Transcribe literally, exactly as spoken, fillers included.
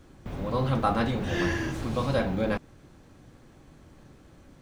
ผมต้องทำตามหน้าที่ของผมคุณต้องเข้าใจผมด้วยนะ